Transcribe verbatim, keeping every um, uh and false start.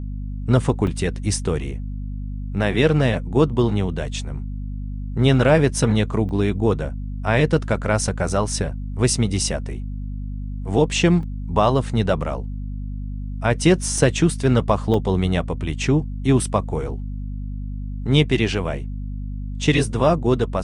на факультет истории. Наверное, год был неудачным. Не нравятся мне круглые года, а этот как раз оказался восьмидесятый. В общем, баллов не добрал. Отец сочувственно похлопал меня по плечу и успокоил. Не переживай. Через два года